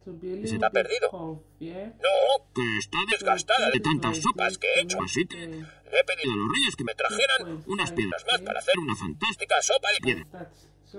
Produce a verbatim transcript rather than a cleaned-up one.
¿Se te ha perdido? No, que está desgastada de tantas sopas que he hecho. Así que le he pedido a los reyes que me trajeran unas piedras más para hacer una fantástica sopa de piedra.